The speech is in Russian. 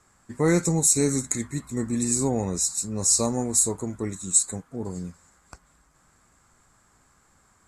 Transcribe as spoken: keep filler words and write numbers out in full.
И поэтому следует крепить мобилизованность на самом высоком политическом уровне.